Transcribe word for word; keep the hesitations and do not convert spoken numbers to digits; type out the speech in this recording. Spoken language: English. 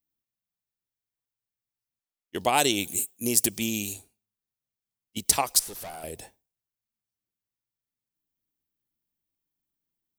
Your body needs to be detoxified.